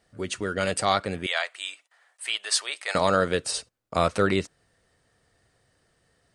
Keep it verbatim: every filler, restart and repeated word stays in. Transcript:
which we're going to talk in the V I P feed this week in honor of its uh, thirtieth